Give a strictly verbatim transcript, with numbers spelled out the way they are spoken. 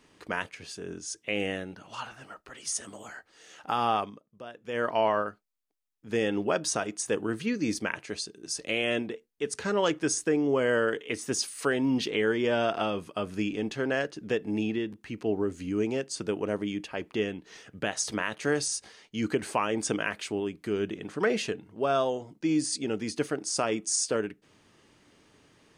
mattresses, and a lot of them are pretty similar. Um, but there are then websites that review these mattresses, and it's kind of like this thing where it's this fringe area of, of the internet that needed people reviewing it so that whenever you typed in best mattress, you could find some actually good information. Well, these, you know, these different sites started